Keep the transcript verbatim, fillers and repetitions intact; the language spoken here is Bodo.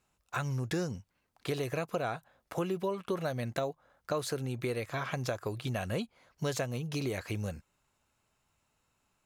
आं नुदों गेलेग्राफोरा भलिबल टुर्नामेन्टआव गावसोरनि बेरेखा हान्जाखौ गिनानै मोजाङै गेलेयाखैमोन।